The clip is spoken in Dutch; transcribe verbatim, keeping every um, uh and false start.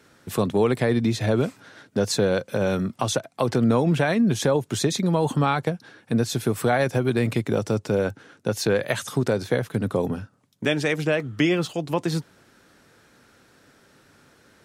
De verantwoordelijkheden die ze hebben. Dat ze, um, als ze autonoom zijn, dus zelf beslissingen mogen maken. En dat ze veel vrijheid hebben, denk ik dat, dat, uh, dat ze echt goed uit de verf kunnen komen. Dennis Eversdijk, Berenschot, wat is het